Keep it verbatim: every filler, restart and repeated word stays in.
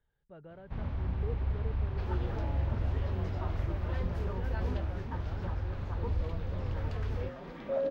पगाराचा उल्लेख करेपर्यंत